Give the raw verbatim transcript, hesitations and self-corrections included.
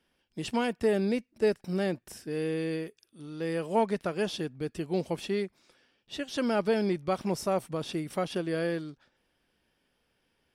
נשמע את ניט דאט נט, להרוג את הרשת בתרגום חופשי, שיר שמהווה נדבך נוסף בשאיפה של יעל